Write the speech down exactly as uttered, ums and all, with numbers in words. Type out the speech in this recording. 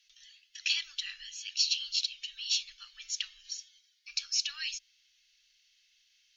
The cable drivers exchanged information about windstorms and told stories